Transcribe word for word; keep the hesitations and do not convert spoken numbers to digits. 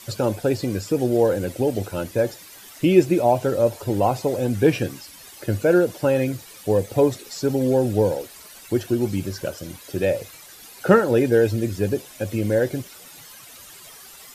on placing the Civil War in a global context, he is the author of Colossal Ambitions, Confederate Planning for a Post-Civil War World, which we will be discussing today. Currently, there is an exhibit at the American